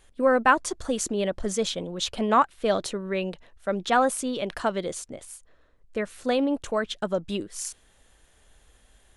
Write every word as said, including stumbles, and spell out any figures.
You are about to place me in a position which cannot fail to wring from jealousy and covetousness, their flaming torch of abuse.